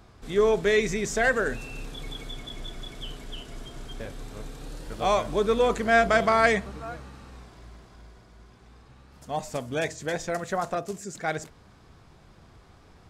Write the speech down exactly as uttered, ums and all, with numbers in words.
Yo, Basie server. Yeah, good luck, oh, good luck, man. Bye, bye. Nossa, Black, se tivesse arma, eu tinha matado todos esses caras.